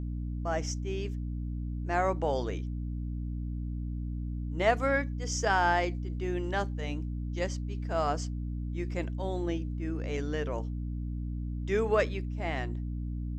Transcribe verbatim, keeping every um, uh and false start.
by Steve Maraboli. Never decide to do nothing just because you can only do a little. Do what you can.